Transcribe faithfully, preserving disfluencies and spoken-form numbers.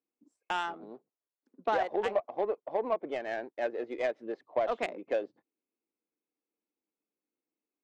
Um, mm-hmm. But yeah, hold, I, them up, hold, hold them up again, Ann, as, as you answer this question, okay. because